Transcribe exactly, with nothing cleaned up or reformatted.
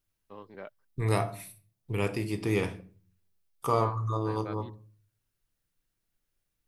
Oh enggak. Enggak, berarti gitu ya. Oh, Kalau baik lagi.